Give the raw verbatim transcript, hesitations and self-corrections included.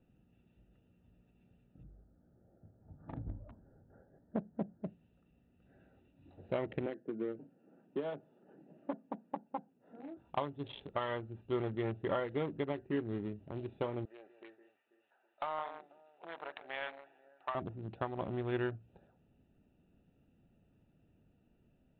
So I'm connected there. Yes. I was just, uh, I was just doing a V N C. All right, go, go back to your movie. I'm just showing a V N C. Um, let me put a command. This is a terminal emulator.